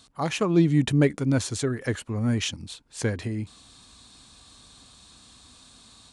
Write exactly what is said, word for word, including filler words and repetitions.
"I shall leave you to make the necessary explanations," said he.